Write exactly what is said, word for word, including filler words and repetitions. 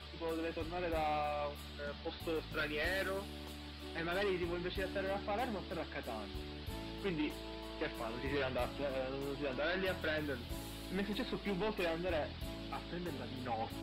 tipo deve tornare da un posto straniero e magari tipo invece di stare a Palermo stare a Catania, quindi che fa? Non si deve andare, non si deve andare lì a prenderlo. Mi è successo più volte di andare a prenderla di notte,